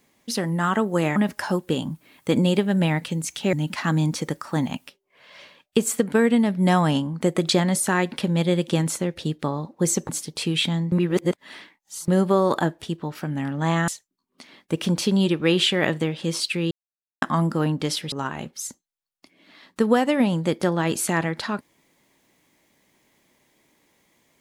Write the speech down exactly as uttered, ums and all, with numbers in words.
are not aware of coping that Native Americans carry when they come into the clinic. It's the burden of knowing that the genocide committed against their people was the Constitution, the removal of people from their lands, the continued erasure of their history, and the ongoing disrespect of their lives. The weathering that Delight Satter talked